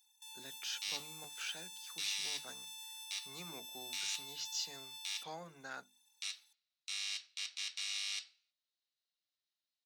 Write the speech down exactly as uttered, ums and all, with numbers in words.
lecz pomimo wszelkich usiłowań nie mógł wznieść się ponad